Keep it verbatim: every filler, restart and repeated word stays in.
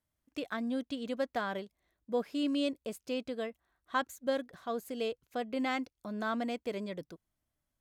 ആയിരത്തിഅഞ്ഞൂറ്റിഇരുപത്താറിൽ Bohemian എസ്റ്റേറ്റുകൾ Habsburg ഹൗസിലെ Ferdinand ഒന്നാമനെ തിരഞ്ഞെടുത്തു.